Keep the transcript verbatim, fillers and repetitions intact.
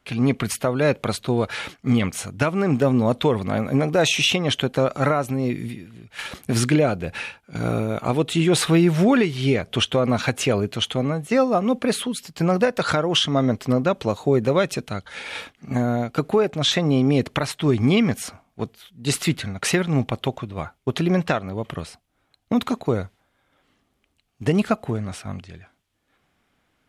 не представляет простого немца. Давным-давно оторвано. Иногда ощущение, что это разные взгляды. А вот ее своеволие, то, что она хотела и то, что она делала, оно присутствует. Иногда это хороший момент, иногда плохой. Давайте так. Какое отношение имеет простой немец, вот действительно, к Северному потоку-два? Вот элементарный вопрос. Ну вот какое? Да никакое на самом деле.